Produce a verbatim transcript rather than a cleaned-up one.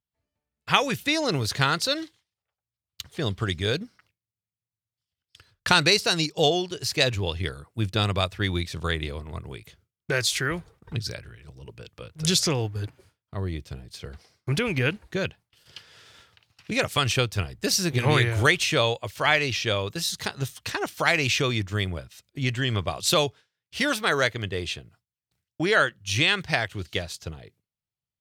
How are we feeling, Wisconsin? Feeling pretty good. Con, based on the old schedule here, we've done about three weeks of radio in one week. That's true. I'm exaggerating a little bit, but... Uh, Just a little bit. How are you tonight, sir? I'm doing good. Good. We got a fun show tonight. This is going to oh, be a yeah. great show, a Friday show. This is kind of the kind of Friday show you dream with, you dream about. So here's my recommendation. We are jam-packed with guests tonight.